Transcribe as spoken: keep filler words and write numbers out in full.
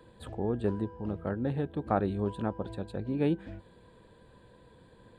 इसको जल्दी पूर्ण करने हेतु कार्य योजना पर चर्चा की गई।